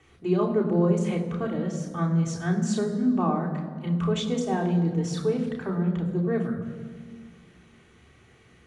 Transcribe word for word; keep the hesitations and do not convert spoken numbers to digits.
The older boys had put us on this uncertain bark and pushed us out into the swift current of the river.